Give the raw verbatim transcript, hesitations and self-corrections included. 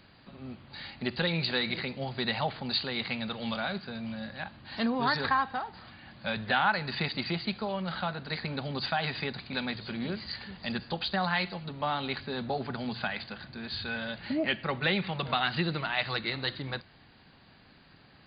In de trainingsweken ging ongeveer de helft van de sleeën gingen er onderuit. En, uh, ja. en hoe hard dus, uh, gaat dat? Uh, daar in de vijftig vijftig cone gaat het richting de honderdvijfenveertig kilometer per uur. En de topsnelheid op de baan ligt uh, boven de honderdvijftig. Dus uh, het probleem van de baan zit er hem eigenlijk in dat je met